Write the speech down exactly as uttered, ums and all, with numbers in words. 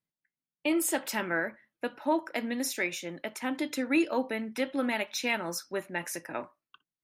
In September, the Polk administration attempted to reopen diplomatic channels with Mexico.